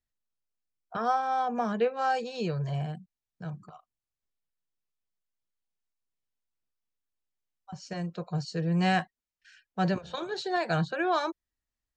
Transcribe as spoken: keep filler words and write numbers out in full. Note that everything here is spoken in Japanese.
ああ、まあ、あれはいいよね。なんか、斡旋とかするね。まあでもそんなしないかな。それは